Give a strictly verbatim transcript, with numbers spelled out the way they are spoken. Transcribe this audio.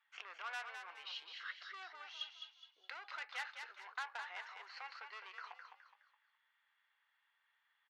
Dans la maison des chiffres qui est rouge. D'autres cartes vont apparaître au centre de l'écran.